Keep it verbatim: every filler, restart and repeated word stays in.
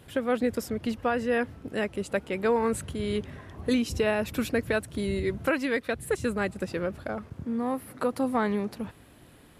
Przeważnie to są jakieś bazie, jakieś takie gałązki, liście, sztuczne kwiatki, prawdziwe kwiaty. Co się znajdzie, to się wepcha. No w gotowaniu trochę.